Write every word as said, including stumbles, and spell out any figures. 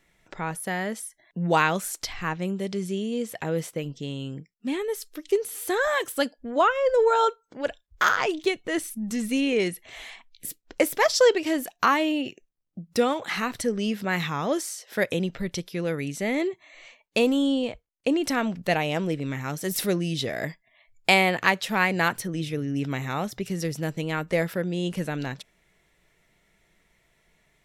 process, whilst having the disease, I was thinking, man, this freaking sucks. Like, why in the world would I get this disease? Especially because I don't have to leave my house for any particular reason. Any anytime that I am leaving my house, it's for leisure. And I try not to leisurely leave my house because there's nothing out there for me because I'm not